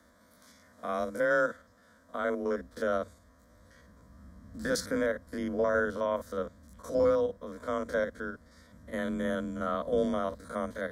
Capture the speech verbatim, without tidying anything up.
Uh, there I would uh, disconnect the wires off the coil of the contactor and then uh, ohm out the contactor.